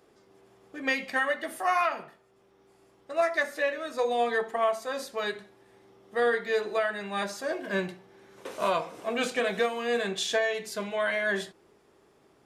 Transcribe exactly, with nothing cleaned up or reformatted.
we made Kermit the Frog. And like I said, it was a longer process, but very good learning lesson. And uh, I'm just going to go in and shade some more areas.